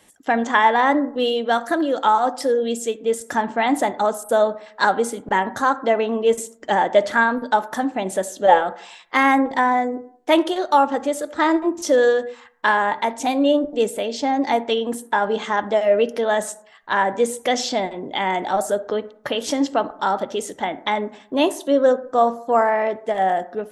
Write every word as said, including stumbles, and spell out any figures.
from Thailand. We welcome you all to visit this conference and also uh, visit Bangkok during this uh, the time of conference as well. And uh, thank you all participants to uh, attending this session. I think uh, we have the rigorous uh, discussion and also good questions from all participants. And next we will go for the group